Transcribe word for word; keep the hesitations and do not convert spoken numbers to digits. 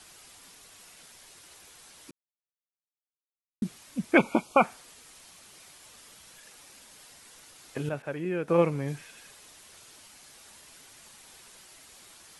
El Lazarillo de Tormes.